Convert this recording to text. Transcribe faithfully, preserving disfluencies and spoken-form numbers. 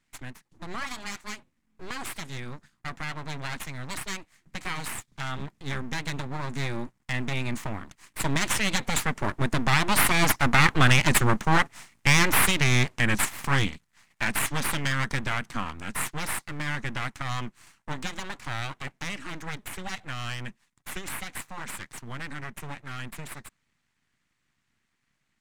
But more than likely, most of you are probably watching or listening because um, you're big into worldview and being informed. So make sure you get this report. What the Bible says about money, it's a report and C D, and it's free at Swiss America dot com. That's Swiss America dot com, or give them a call at eight hundred, two eight nine, two six four six, one eight hundred, two eight nine, two six four six.